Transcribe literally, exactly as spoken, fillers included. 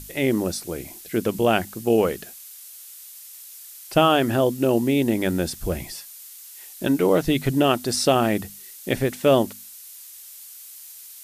aimlessly through the black void. Time held no meaning in this place, and Dorothy could not decide if it felt